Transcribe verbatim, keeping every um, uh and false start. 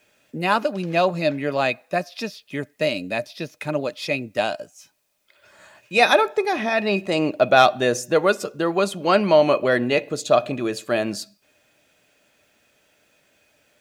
now that we know him, you're like, that's just your thing. That's just kind of what Shane does. Yeah, I don't think I had anything about this. There was there was one moment where Nick was talking to his friends